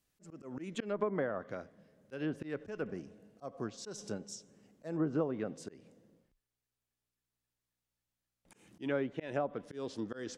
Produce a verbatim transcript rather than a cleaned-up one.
with a region of America that is the epitome of persistence and resiliency. You know, you can't help but feel some very